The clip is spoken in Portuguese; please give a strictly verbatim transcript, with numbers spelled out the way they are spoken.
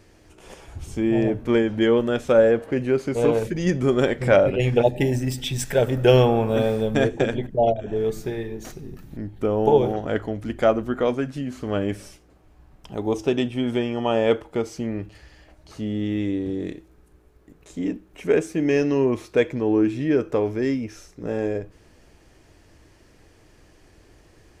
Ser plebeu nessa época devia ser É, sofrido, né, tem que cara? lembrar que existe escravidão, né? É meio complicado, eu sei, eu sei. Pô, Então é complicado por causa disso, mas eu gostaria de viver em uma época assim que que tivesse menos tecnologia, talvez, né?